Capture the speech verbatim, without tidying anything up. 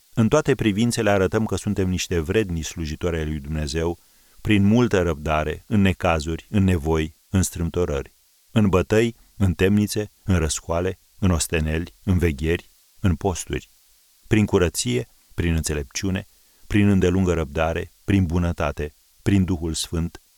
În toate privințele arătăm că suntem niște vrednici slujitori ai lui Dumnezeu, prin multă răbdare, în necazuri, în nevoi, în strâmtorări, în bătăi, în temnițe, în răscoale, în osteneli, în vegheri, în posturi, prin curăție, prin înțelepciune, prin îndelungă răbdare, prin bunătate, prin Duhul Sfânt,